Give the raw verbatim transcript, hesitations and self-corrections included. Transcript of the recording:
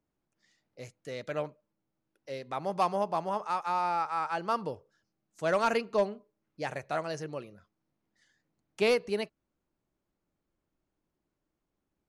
Este, pero eh, vamos, vamos, vamos a, a, a, al mambo. Fueron a Rincón y arrestaron a Eliezer Molina. ¿Qué tiene